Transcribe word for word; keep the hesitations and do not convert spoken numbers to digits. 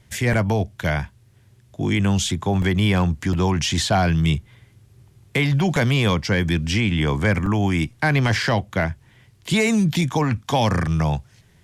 fiera bocca, cui non si convenian più dolci salmi, e il duca mio, cioè Virgilio, ver lui, anima sciocca, tienti col corno,